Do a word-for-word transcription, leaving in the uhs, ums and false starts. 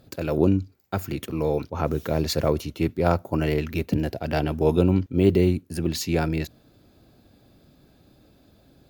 ጥለውን አፍሊጥሎ ወሃብ ቃል ሰራዊት ኢትዮጵያ ኮሎኔል ጌትነት አዳነ በወገኑም ሜዴይ ዝብል ስያሜ